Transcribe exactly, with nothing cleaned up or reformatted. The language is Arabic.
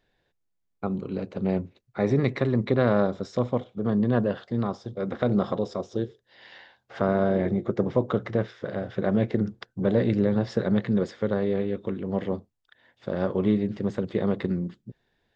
الحمد لله تمام. عايزين نتكلم كده في السفر بما اننا داخلين على الصيف، دخلنا خلاص على الصيف. فيعني كنت بفكر كده في في الاماكن، بلاقي اللي نفس الاماكن اللي بسافرها هي هي كل مرة. فقولي لي انت مثلا في اماكن